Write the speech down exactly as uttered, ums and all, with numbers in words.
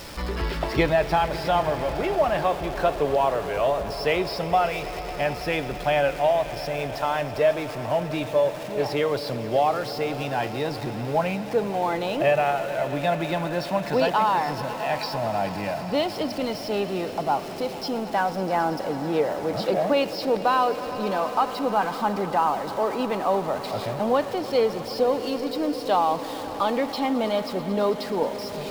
It's getting that time of summer, but we want to help you cut the water bill and save some money and save the planet all at the same time. Debbie from Home Depot yeah. is here with some water-saving ideas. Good morning. Good morning. And uh, are we going to begin with this one? Because I think are. this is an excellent idea. This is going to save you about fifteen thousand gallons a year, which okay. equates to about, you know, up to about one hundred dollars or even over. Okay. And what this is, it's so easy to install, under ten minutes with no tools.